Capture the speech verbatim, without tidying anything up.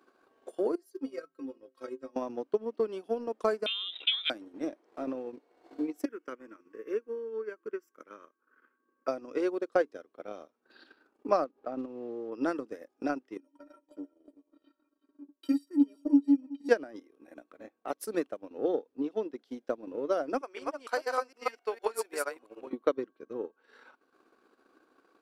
小泉八雲の階段はもともと日本の階段にね、あの見せるためなんで、英語訳ですから、あの英語で書いてあるから、まああのなのでなんていうのかな、こう決して日本人向きじゃないよね、なんかね、集めたものを日本で聞いたものを、だからなんかみんな階段っていうと小泉八雲を思い浮かべるけど。